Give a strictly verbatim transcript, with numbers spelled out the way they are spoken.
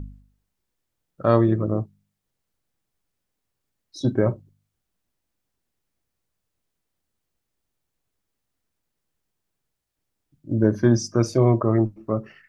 Ah oui, voilà. Super. Ben, félicitations encore une fois.